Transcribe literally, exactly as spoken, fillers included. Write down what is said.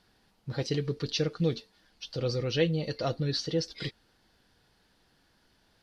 Мы хотели бы подчеркнуть, что разоружение — это одно из средств,